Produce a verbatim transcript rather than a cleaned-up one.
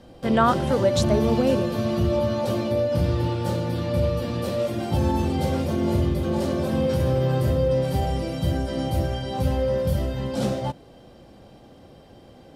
the knock for which they were waiting.